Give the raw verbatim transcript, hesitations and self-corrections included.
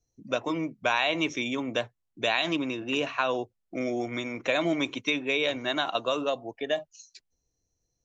بكون بعاني في اليوم ده، بعاني من الريحة و... ومن كلامهم الكتير ليا إن أنا أجرب وكده.